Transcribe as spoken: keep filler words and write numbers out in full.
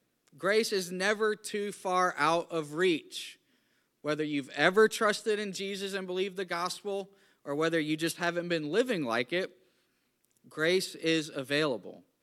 Grace is never too far out of reach. Whether you've ever trusted in Jesus and believed the gospel, or whether you just haven't been living like it, grace is available.